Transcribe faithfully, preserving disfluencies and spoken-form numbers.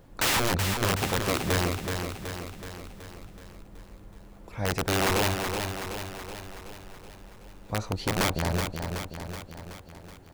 ปกติเลยใครจะไปรู้ว่าเขาคิดแบบนั้น